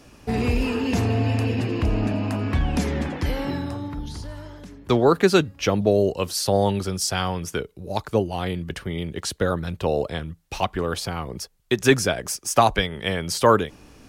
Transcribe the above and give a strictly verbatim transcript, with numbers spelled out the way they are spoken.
The work is a jumble of songs and sounds that walk the line between experimental and popular sounds. It zigzags, stopping and starting.